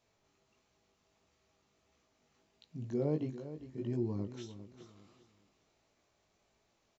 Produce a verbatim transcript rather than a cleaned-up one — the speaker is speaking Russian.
гарик релакс